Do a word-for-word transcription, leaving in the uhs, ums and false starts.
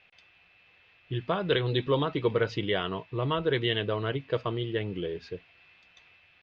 Il padre è un diplomatico brasiliano, la madre viene da una ricca famiglia inglese.